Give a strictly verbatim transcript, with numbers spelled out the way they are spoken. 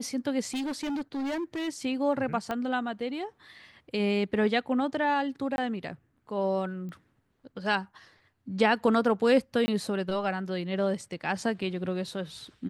siento que sigo siendo estudiante, sigo uh-huh. repasando la materia, eh, pero ya con otra altura de mira, con, o sea, ya con otro puesto y sobre todo ganando dinero desde casa, que yo creo que eso es